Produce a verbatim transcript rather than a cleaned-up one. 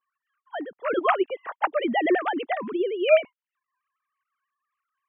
அந்த கொடுவாவிக்கு சட்டப்படி தண்டனை வாங்கி தர முடியலையே.